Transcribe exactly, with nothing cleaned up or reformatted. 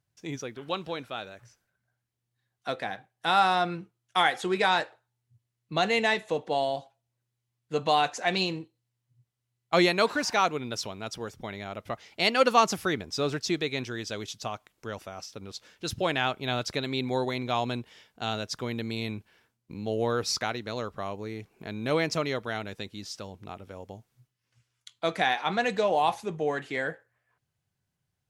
He's like the one point five x. Okay. Um. All right. So we got Monday Night Football, the Bucs. I mean, oh yeah, no Chris Godwin in this one. That's worth pointing out up front, and no Devonta Freeman. So those are two big injuries that we should talk real fast and just just point out. You know, that's going to mean more Wayne Gallman. Uh, that's going to mean more Scotty Miller probably, and no Antonio Brown. I think he's still not available. Okay, I'm going to go off the board here.